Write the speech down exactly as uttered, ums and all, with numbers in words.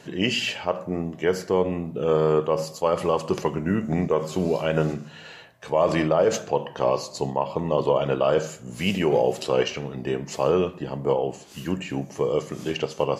Ich hatten gestern äh, das zweifelhafte Vergnügen, dazu einen quasi Live-Podcast zu machen, also eine Live-Video-Aufzeichnung in dem Fall. Die haben wir auf YouTube veröffentlicht. Das war das